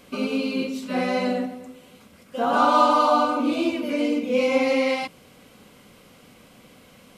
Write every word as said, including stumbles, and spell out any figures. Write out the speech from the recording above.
Kto mi wybie